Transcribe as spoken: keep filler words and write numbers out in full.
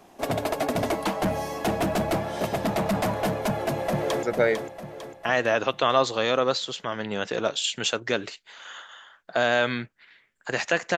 ازيك طيب؟ عادي عادي، حط معلقة صغيرة بس واسمع مني ما تقلقش مش هتجلي. أم، هتحتاج